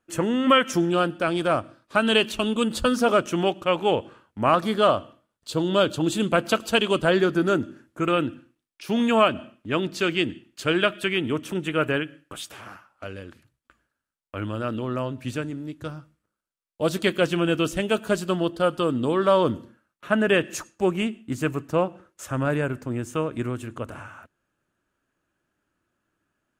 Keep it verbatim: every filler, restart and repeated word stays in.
정말 중요한 땅이다. 하늘의 천군 천사가 주목하고 마귀가 정말 정신 바짝 차리고 달려드는 그런 중요한 영적인 전략적인 요충지가 될 것이다. 할렐루야. 얼마나 놀라운 비전입니까? 어저께까지만 해도 생각하지도 못하던 놀라운 하늘의 축복이 이제부터 사마리아를 통해서 이루어질 거다.